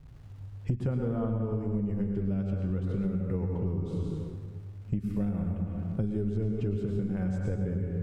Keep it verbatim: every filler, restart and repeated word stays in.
He turned around only when he heard the latch of the restaurant door close. He frowned as he observed Joseph's hand step in.